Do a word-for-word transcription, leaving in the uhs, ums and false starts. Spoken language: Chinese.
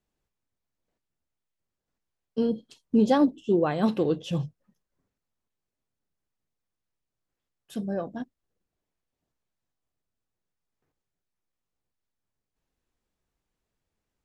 嗯，你这样煮完要多久？怎么有办法？